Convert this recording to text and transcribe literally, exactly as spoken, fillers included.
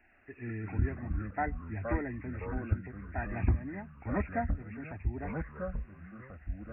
Eh, gobierno municipal y a todo el ayuntamiento para que la ciudadanía conozca lo que son esas figuras.